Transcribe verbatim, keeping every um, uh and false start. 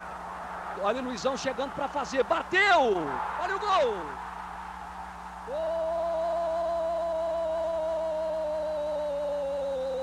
Olha o Luizão chegando para fazer, bateu! Olha o gol! Gol!